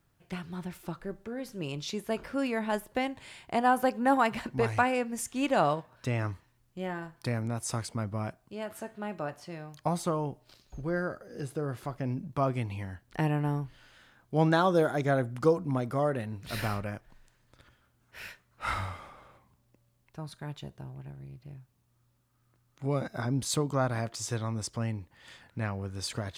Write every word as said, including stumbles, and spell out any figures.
that motherfucker bruised me. And she's like, who, your husband? And I was like, no, I got bit my... by a mosquito. Damn. Yeah. Damn, that sucks my butt. Yeah, it sucked my butt too. Also, where is there a fucking bug in here? I don't know. Well, now there, I got a goat in my garden about it. Don't scratch it though, whatever you do. What? I'm so glad I have to sit on this plane now with a scratch